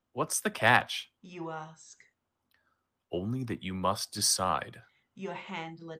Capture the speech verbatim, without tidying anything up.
What's the catch? You ask. Only that you must decide. Your hand let